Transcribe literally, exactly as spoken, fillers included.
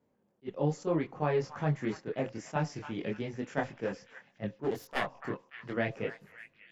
It also requires countries to act decisively against the traffickers and put a stop to the racket.